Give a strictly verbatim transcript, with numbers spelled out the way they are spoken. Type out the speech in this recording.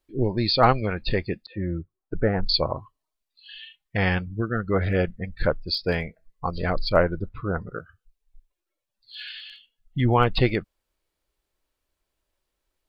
well, at least I'm going to take it to the bandsaw. And we're going to go ahead and cut this thing on the outside of the perimeter. You want to take it